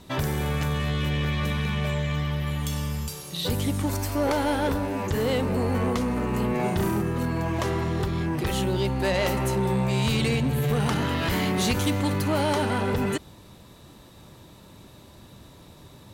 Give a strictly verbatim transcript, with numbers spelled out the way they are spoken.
J'écris pour toi des mots, des mots que je répète mille et une fois. J'écris pour toi.